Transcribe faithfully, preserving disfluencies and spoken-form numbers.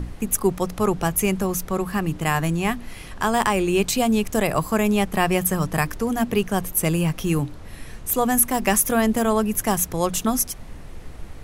praktickú podporu pacientov s poruchami trávenia, ale aj liečia niektoré ochorenia tráviaceho traktu, napríklad celiakiu. Slovenská gastroenterologická spoločnosť